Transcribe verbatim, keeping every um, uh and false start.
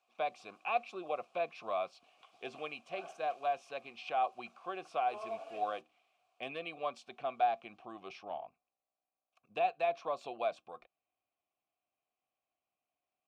affects him. Actually, what affects Russ is when he takes that last second shot, we criticize him for it, and then he wants to come back and prove us wrong. That, that's Russell Westbrook.